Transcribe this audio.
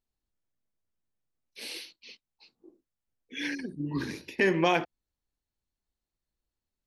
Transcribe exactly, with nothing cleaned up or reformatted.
Che macchina!